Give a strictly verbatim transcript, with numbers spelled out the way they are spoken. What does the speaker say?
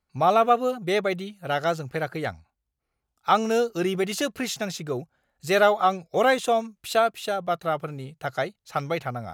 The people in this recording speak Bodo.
मालाबाबो बेबायदि रागा जोंफेराखै आं! आंनो ओरैबायदिसो फ्रिज नांसिगौ जेराव आं अराय-सम फिसा-फिसा बाथ्राफोरनि थाखाय सानबाय थानाङा!